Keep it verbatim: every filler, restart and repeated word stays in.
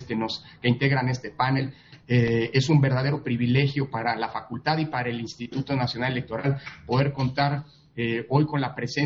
que, nos, que integran este panel. Eh, es un verdadero privilegio para la facultad y para el Instituto Nacional Electoral poder contar eh, hoy con la presencia